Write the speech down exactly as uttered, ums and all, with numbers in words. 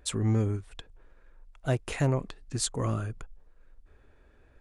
removed. I cannot describe.